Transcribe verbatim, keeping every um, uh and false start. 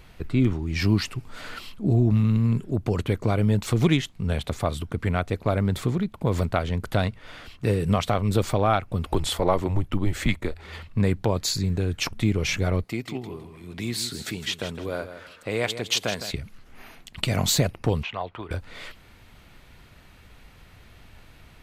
e justo, o, o Porto é claramente favorito, nesta fase do campeonato é claramente favorito, com a vantagem que tem. Eh, nós estávamos a falar, quando, quando se falava muito do Benfica, na hipótese de ainda discutir ou chegar ao título, eu disse, enfim, estando a, a esta distância, que eram sete pontos na altura,